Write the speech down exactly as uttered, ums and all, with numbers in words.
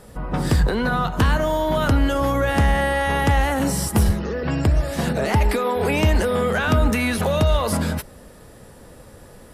No, I don't want no rest, echoing around these walls.